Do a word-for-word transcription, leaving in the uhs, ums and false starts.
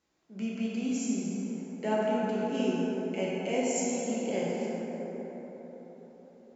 B B D C, W D A, and S C D F.